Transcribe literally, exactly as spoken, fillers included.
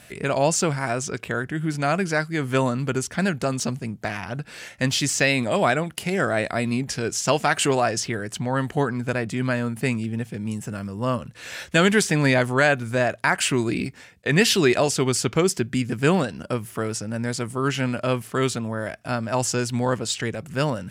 It also has a character who's not exactly a villain, but has kind of done something bad. And she's saying, oh, I don't care. I, I need to self-actualize here. It's more important that I do my own thing, even if it means that I'm alone. Now, interestingly, I've read that actually, initially, Elsa was supposed to be the villain of Frozen. And there's a version of Frozen where um, Elsa is more of a straight-up villain.